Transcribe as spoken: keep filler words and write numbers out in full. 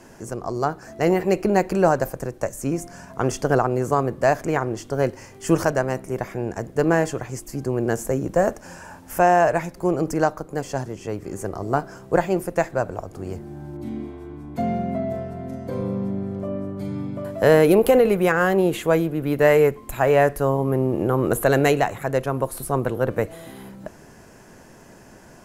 إذن الله، لأن نحن كنا كله هذا فترة تأسيس عم نشتغل على النظام الداخلي، عم نشتغل شو الخدمات اللي رح نقدمها، شو رح يستفيدوا منها السيدات، فرح تكون انطلاقتنا الشهر الجاي بإذن الله، ورح ينفتح باب العضوية. يمكن اللي بيعاني شوي ببداية حياته من إنه مثلا ما يلاقي حدا جنبه، خصوصا بالغربة،